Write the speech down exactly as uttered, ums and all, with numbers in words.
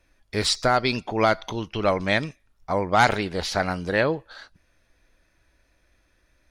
Està vinculat culturalment al barri de Sant Andreu.